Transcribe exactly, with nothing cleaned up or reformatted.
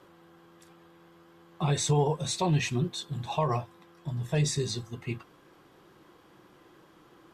I saw astonishment and horror on the faces of the people.